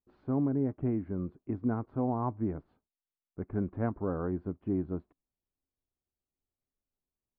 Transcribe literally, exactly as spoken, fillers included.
so many occasions is not so obvious. The contemporaries of Jesus